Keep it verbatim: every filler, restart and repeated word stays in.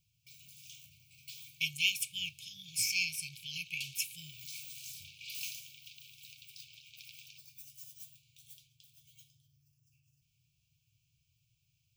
And that's why Paul says in Philippians four,